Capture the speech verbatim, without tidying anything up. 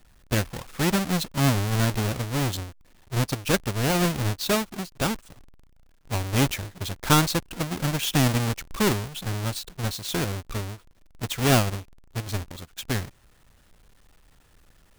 Therefore, freedom is only an idea of reason, and its objective reality in itself is doubtful, while nature is a concept of the understanding which proves, and must necessarily prove, its reality in examples of experience.